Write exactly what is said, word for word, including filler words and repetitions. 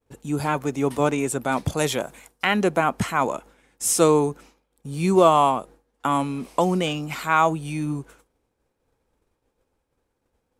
you have with your body is about pleasure and about power. So you are um, owning how you